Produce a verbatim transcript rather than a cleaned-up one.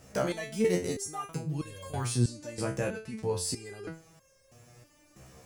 I mean, I get it. It's not the wooded courses and things like that that people see in other